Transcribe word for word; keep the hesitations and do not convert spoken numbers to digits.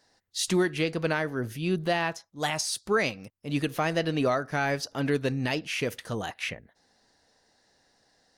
Stuart, Jacob, and I reviewed that last spring, and you can find that in the archives under the Night Shift collection.